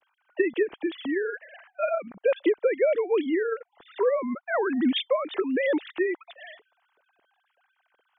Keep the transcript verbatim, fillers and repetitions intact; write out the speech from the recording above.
Hey, gifts this year. Um, best gift I got all year from our new sponsor, Manscaped.